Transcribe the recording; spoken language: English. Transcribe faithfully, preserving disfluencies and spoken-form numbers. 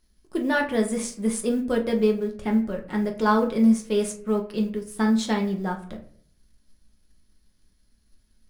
Could not resist this imperturbable temper, and the cloud in his face broke into sunshiny laughter.